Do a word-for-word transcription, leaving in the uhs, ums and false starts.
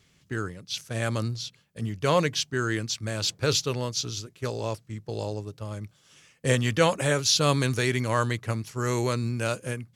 experience famines, and you don't experience mass pestilences that kill off people all of the time, and you don't have some invading army come through and uh, and